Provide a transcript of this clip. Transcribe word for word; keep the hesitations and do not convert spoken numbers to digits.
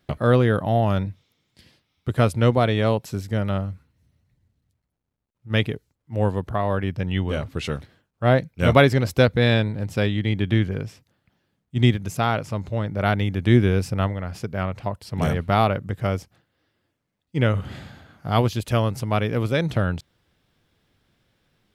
earlier on because nobody else is going to make it more of a priority than you will. Yeah, for sure. Right? Yeah. Nobody's going to step in and say, you need to do this. You need to decide at some point that I need to do this, and I'm going to sit down and talk to somebody yeah. about it because, you know, I was just telling somebody, it was interns.